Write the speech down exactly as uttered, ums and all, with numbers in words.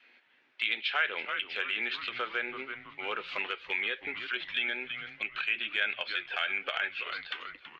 Die Entscheidung, Italienisch zu verwenden, wurde von reformierten Flüchtlingen und Predigern aus Italien beeinflusst.